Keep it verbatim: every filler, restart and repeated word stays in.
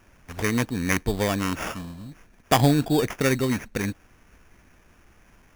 zřejmě tu nejpovolanější tahonku extraligových sprintů.